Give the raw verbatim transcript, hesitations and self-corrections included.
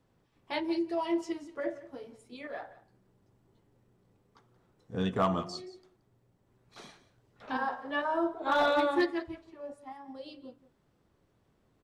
And he's going to his birthplace, Europe. Any comments? Uh, no. Uh, we took a picture with Sam Lee.